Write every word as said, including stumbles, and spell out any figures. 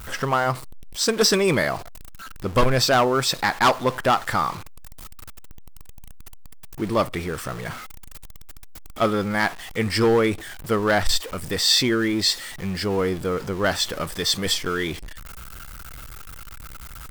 Extra Mile, send us an email, the bonus hours at outlook dot com. We'd love to hear from you. Other than that, enjoy the rest of this series. Enjoy the, the rest of this mystery.